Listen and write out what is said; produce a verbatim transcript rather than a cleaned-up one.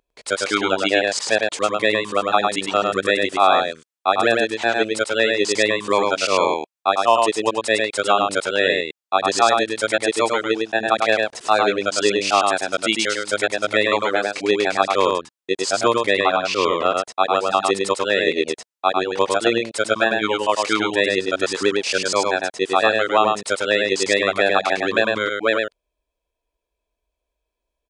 To school at the Spectrum game from nineteen eighty-five. I dreaded having to play this game for the show. I thought it would take too long to play. I decided to get it over with and I kept firing a slingshot at the teacher to get the game over as quick as I could. It's a good game, I'm sure, but I was not in to play it. I will put a link to the manual for school days in the description so that if I ever want to play this game again I can remember where